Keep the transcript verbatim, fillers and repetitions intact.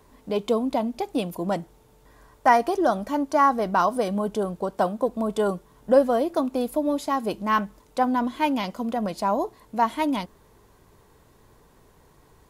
để trốn tránh trách nhiệm của mình. Tại kết luận thanh tra về bảo vệ môi trường của Tổng cục Môi trường đối với công ty Formosa Việt Nam trong năm hai nghìn không trăm mười sáu và hai nghìn